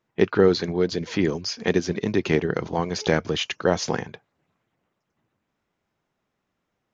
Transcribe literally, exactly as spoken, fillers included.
It grows in woods and fields and is an indicator of long-established grassland.